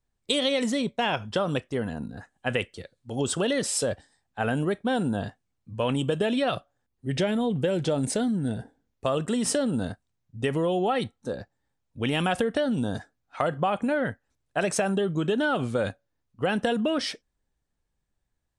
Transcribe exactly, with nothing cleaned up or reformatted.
est réalisé par John McTiernan, avec Bruce Willis, Alan Rickman, Bonnie Bedelia, Reginald VelJohnson, Paul Gleason, Deborah White, William Atherton, Art Bachner, Alexander Godunov, Grant Elbush